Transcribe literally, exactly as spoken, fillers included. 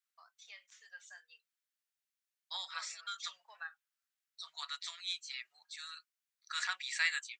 呃天赐的声音。哦，它是中中国的综艺节目，就是歌唱比赛的节